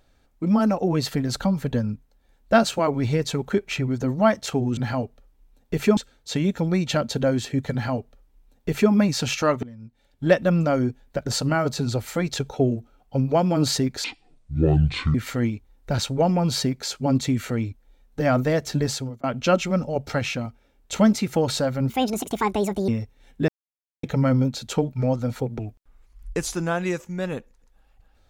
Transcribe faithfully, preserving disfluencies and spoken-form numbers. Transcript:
we might not always feel as confident. That's why we're here to equip you with the right tools and help. If you're so you can reach out to those who can help. If your mates are struggling, let them know that the Samaritans are free to call on one one six, one two three. That's one one six, one two three. They are there to listen without judgment or pressure, twenty-four seven, three hundred sixty-five days of the year. Let's take a moment to talk more than football. It's the ninetieth minute.